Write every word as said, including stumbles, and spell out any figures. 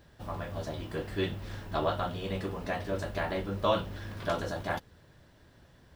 ความไม่พอใจที่เกิดขึ้นแต่ว่าตอนนี้ในกระบวนการที่เราจัดการได้เบื้องต้นเราจะจัดการ